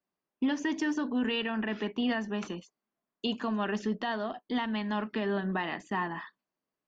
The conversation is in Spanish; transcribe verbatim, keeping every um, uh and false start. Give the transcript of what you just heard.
Los hechos ocurrieron repetidas veces, y como resultado la menor quedó embarazada.